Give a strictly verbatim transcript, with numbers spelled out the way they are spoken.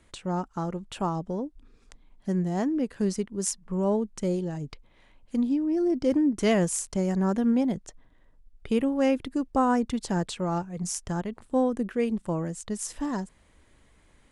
tra- out of trouble. And then because it was broad daylight, and he really didn't dare stay another minute, Peter waved goodbye to Chatterer and started for the Green Forest as fast